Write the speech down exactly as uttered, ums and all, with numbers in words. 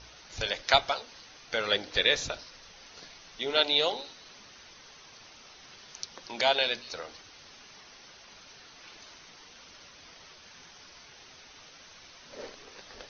se le escapan, pero le interesa, y un anión gana electrones.